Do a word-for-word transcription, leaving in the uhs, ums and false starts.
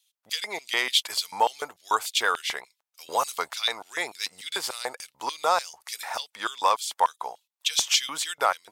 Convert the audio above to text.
Getting engaged is a moment worth cherishing. A one-of-a-kind ring that you design at Blue Nile can help your love sparkle. Just choose your diamond,